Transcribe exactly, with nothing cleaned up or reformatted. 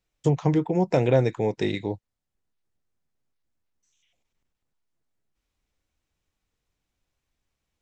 Es un cambio como tan grande, como te digo.